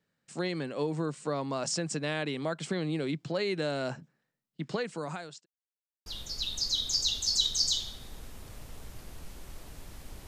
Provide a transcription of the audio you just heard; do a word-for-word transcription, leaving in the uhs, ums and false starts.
Freeman over from uh, Cincinnati, and Marcus Freeman, you know, he played uh, he played for Ohio State.